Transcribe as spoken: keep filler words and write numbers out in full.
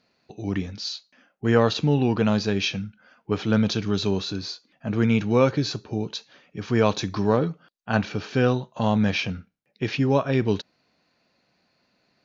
audience. We are a small organization with limited resources, and we need workers' support if we are to grow and fulfill our mission. If you are able to